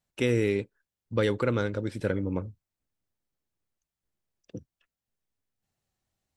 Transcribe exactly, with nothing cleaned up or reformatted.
que vaya a Bucaramanga a visitar a mi mamá.